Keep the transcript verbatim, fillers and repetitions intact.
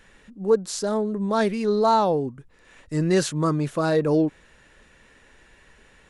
would sound mighty loud in this mummified old